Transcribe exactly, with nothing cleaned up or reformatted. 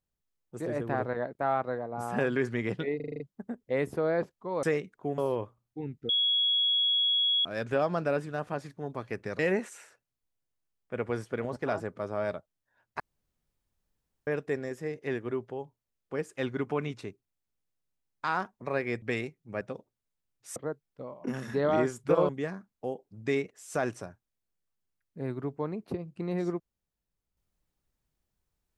No Sí, estoy Estaba, seguro. rega- estaba regalada. Luis Miguel. Sí, eso es Sí, como... punto. A ver, te voy a mandar así una fácil como para que te eres, pero pues esperemos que la Ajá. sepas. A ver, pertenece el grupo, pues el grupo Nietzsche. A, reggae, B, ¿vato? Correcto. Llevas Listo. dos. Cumbia o D, salsa. El grupo Nietzsche. ¿Quién es el grupo?